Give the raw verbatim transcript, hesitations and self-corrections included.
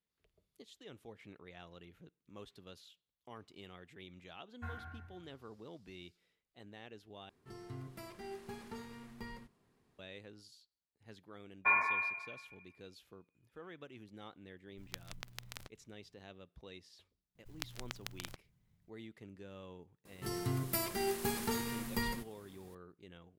It's the unfortunate reality for most of us aren't in our dream jobs, and most people never will be, and that is why has has grown and been so successful, because for, for everybody who's not in their dream job, it's nice to have a place at least once a week where you can go and explore your, you know,